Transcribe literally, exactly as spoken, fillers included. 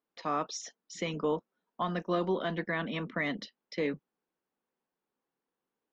Tops single on the Global Underground imprint, too.